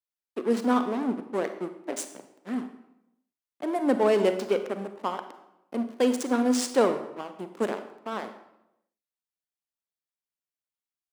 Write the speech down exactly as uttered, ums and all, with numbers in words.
It was not long before it grew crisp and brown. And then the boy lifted it from the pot and placed it on a stove while he put out the fire.